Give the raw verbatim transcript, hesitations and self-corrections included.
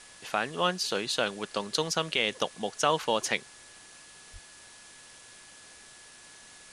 反灣水上活動中心嘅獨木舟課程